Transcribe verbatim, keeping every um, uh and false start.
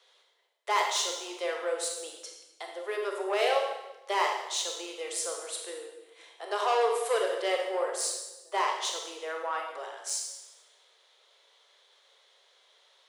That shall be their roast meat, and the rib of a whale, that shall be their silver spoon, and the hollow foot of a dead horse, that shall be their wine glass.